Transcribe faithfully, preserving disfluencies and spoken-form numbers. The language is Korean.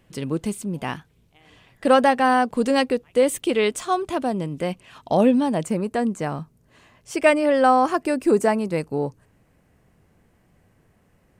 못했습니다. 그러다가 고등학교 때 스키를 처음 타봤는데 얼마나 재밌던지요. 시간이 흘러 학교 교장이 되고